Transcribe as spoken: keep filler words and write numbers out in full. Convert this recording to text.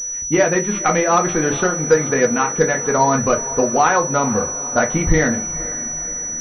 Yeah, they just, I mean, obviously there's certain things they have not connected on, but the wild number, I keep hearing it,